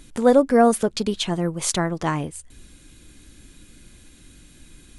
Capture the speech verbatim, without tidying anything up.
The little girls looked at each other with startled eyes.